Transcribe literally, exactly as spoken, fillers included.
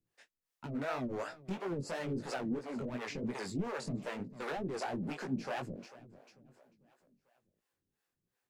I don't know. People were saying because I wasn't going to show because you or something. The reality is I we couldn't travel.